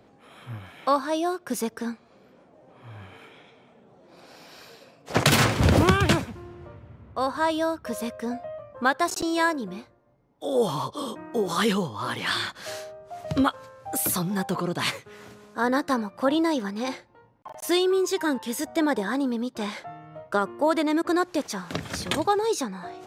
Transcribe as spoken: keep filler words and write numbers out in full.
おはよう久世くん。おはよう久世くん。また深夜アニメ？おおはようありゃ。まそんなところだ。あなたも懲りないわね。睡眠時間削ってまでアニメ見て学校で眠くなってちゃしょうがないじゃない。